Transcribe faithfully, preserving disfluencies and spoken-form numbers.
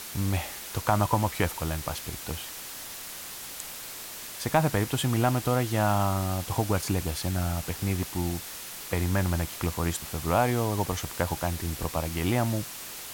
Ναι, το κάνω ακόμα πιο εύκολα, εν πάση περιπτώσει. Σε κάθε περίπτωση μιλάμε τώρα για το Hogwarts Legacy, ένα παιχνίδι που περιμένουμε να κυκλοφορήσει το Φεβρουάριο. Εγώ προσωπικά έχω κάνει την προπαραγγελία μου.